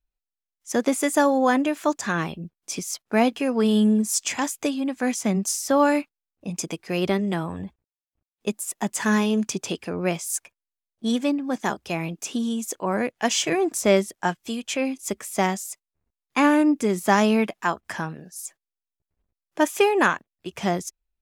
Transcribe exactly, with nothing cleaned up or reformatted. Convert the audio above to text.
So this is a wonderful time to spread your wings, trust the universe, and soar into the great unknown. It's a time to take a risk, even without guarantees or assurances of future success and desired outcomes. But fear not, because